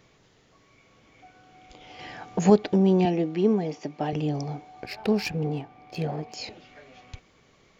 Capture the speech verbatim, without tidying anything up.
Вот у меня любимая заболела, что же мне делать?